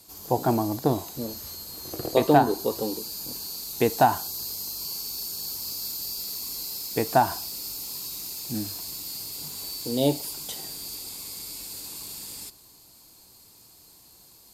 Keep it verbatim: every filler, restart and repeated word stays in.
볶아먹을 또. potong dulu, potong dulu. Peta. Peta. Hmm. Next.